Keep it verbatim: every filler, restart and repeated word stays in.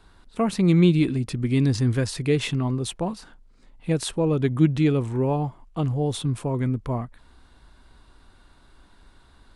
Starting immediately to begin his investigation on the spot, he had swallowed a good deal of raw, unwholesome fog in the park.